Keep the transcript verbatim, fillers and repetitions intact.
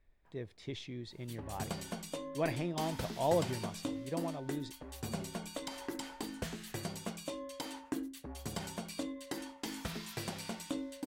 tissues in your body. You want to hang on to all of your muscle. You don't want to lose it.